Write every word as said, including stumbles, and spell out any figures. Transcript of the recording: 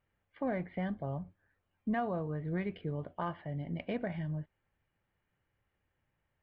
For example, Noah was ridiculed often and Abraham was